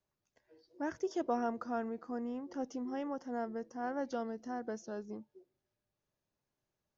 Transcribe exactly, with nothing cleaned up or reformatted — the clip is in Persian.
وقتی که با هم کار میکنیم تا تیم‌های متنوع‌تر و جامع‌تر بسازیم